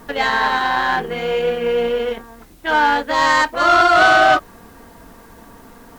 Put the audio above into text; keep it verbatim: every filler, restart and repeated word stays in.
Valley, 'twas a